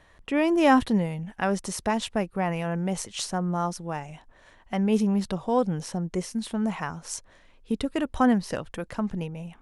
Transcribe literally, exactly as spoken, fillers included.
During the afternoon, I was dispatched by Granny on a message some miles away, and meeting Mister Hawdon some distance from the house, he took it upon himself to accompany me.